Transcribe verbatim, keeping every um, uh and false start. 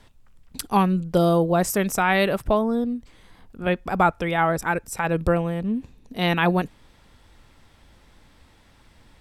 on the western side of Poland, like about three hours outside of Berlin. And I went